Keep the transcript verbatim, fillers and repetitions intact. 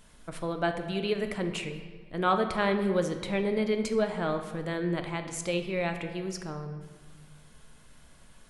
Full about the beauty of the country, and all the time he was a turning it into a hell for them that had to stay here after he was gone.